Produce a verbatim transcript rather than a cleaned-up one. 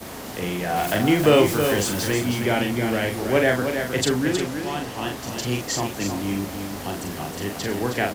a, uh, a new bow for Christmas. Maybe you got a new rifle, whatever. It's a really fun hunt to take something new hunting hunt, to, to work out